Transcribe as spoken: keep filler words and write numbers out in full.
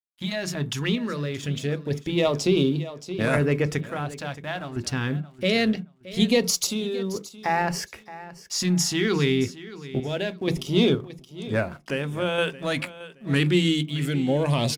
He has a dream relationship with B L T, yeah. where they get to cross-talk that all the time. And he gets to ask sincerely, what up with Q? Yeah, they have, uh, like, maybe even more hostile.